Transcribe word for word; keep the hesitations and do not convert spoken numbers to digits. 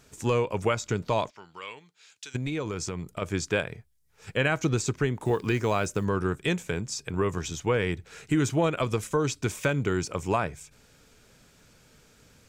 flow of Western thought from Rome to the nihilism of his day. And after the Supreme Court legalized the murder of infants in Roe versus Wade, he was one of the first defenders of life.